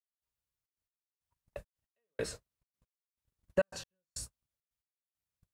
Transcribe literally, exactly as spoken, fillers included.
Anyways, that's just